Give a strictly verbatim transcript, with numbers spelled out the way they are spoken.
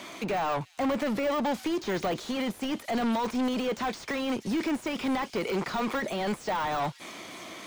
Go. And with available features like heated seats and a multimedia touchscreen, you can stay connected in comfort and style.